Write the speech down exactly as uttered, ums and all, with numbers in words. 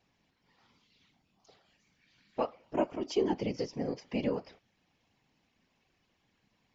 Прокрути на тридцать минут вперед.